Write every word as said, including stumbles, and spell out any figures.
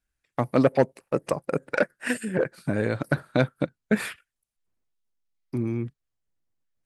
عمال احط احط ايوه. أمم.